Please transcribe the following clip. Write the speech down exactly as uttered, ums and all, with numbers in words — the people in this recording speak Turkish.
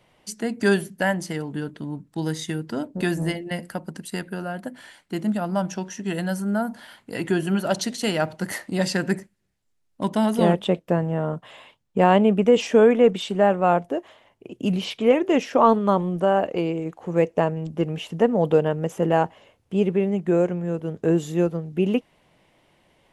İşte gözden şey oluyordu, bu- bulaşıyordu. Hı hı. Gözlerini kapatıp şey yapıyorlardı. Dedim ki Allah'ım çok şükür en azından e, gözümüz açık şey yaptık, yaşadık. O daha zor. Gerçekten ya. Yani bir de şöyle bir şeyler vardı. İlişkileri de şu anlamda e, kuvvetlendirmişti değil mi o dönem? Mesela birbirini görmüyordun, özlüyordun. Birlikte